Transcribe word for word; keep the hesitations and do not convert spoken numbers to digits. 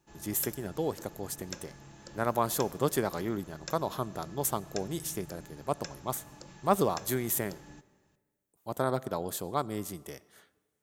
実績などを比較をしてみて、ななばん勝負どちらが有利なのかの判断の参考にしていただければと思います。まずは順位戦、渡辺明王将が名人で、